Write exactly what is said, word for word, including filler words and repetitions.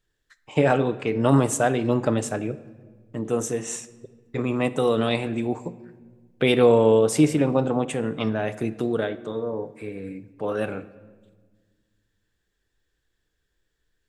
Es algo que no me sale y nunca me salió. Entonces, que mi método no es el dibujo, pero sí, sí lo encuentro mucho en, en la escritura y todo, eh, poder